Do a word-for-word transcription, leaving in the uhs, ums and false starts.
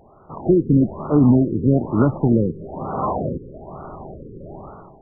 Teken het één nul voor Westerlo.